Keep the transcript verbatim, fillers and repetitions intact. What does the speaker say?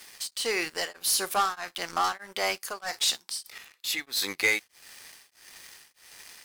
two that have survived in modern-day collections. She was engaged